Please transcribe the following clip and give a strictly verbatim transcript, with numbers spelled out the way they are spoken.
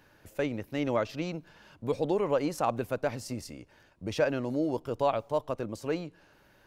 ألفين واثنين وعشرين بحضور الرئيس عبد الفتاح السيسي بشأن نمو قطاع الطاقة المصري